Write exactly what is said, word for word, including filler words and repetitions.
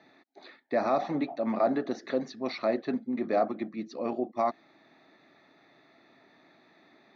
Der Hafen liegt am Rande des grenzüberschreitenden Gewerbegebiets Europark